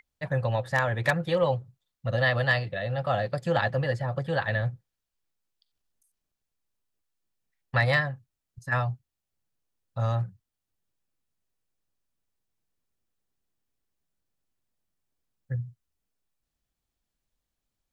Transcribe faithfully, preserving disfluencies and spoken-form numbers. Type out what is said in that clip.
Các phim cùng một sao thì bị cấm chiếu luôn. Mà từ nay bữa nay lại nó có lại có chiếu lại, tôi không biết tại sao có chiếu lại nữa. Mà nha, sao? Ờ,